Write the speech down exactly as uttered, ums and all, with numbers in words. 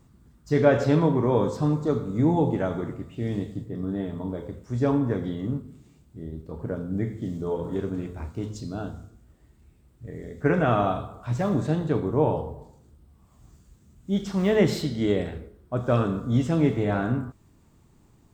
제가 제목으로 성적 유혹이라고 이렇게 표현했기 때문에 뭔가 이렇게 부정적인 또 그런 느낌도 여러분들이 받겠지만, 그러나 가장 우선적으로 이 청년의 시기에 어떤 이성에 대한